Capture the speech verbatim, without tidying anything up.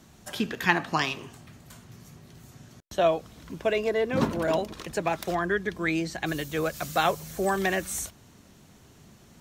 Let's keep it kind of plain. So I'm putting it in a grill. It's about four hundred degrees. I'm going to do it about four minutes.